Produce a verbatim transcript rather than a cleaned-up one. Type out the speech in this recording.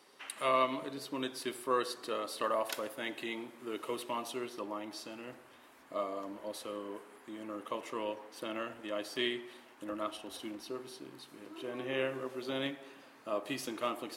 Um, I just wanted to first uh, start off by thanking the co-sponsors, the Lang Center, um, also the Intercultural Center, the I C, International Student Services. We have Jen here representing, uh, Peace and Conflict